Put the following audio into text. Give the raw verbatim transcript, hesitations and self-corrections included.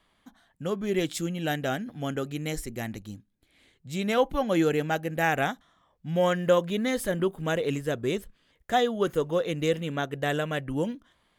nobiro e chuny London mondo gine sigandgi. Ji ne opong'o yore mag ndara mondo gine sanduk mar Elizabeth ka iwuothogo e nderni mag dala maduong'